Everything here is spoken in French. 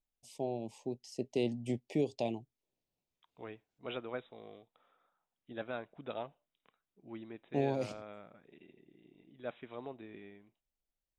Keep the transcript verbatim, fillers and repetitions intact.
fond au foot. C'était du pur talent. Oui, moi j'adorais son. Il avait un coup de rein où il mettait. Ouais, euh, et Il a fait vraiment des,